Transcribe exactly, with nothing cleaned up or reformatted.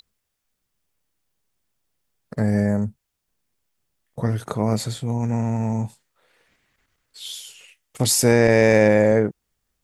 Eh, qualcosa sono... Forse